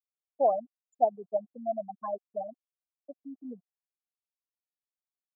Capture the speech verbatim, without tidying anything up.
"For," said the gentleman in the high chair, "listen to me.